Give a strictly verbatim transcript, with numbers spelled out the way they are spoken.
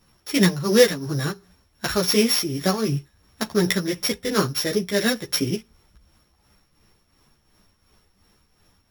Ti'n anghywir am hwnna, achos es i ddoi, ac mae'n cymryd tipyn o amser i gyrraedd y tŷ.